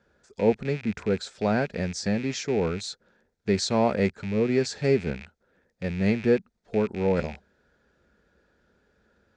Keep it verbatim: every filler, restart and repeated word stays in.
Opening betwixt flat and sandy shores, they saw a commodious haven, and named it Port Royal.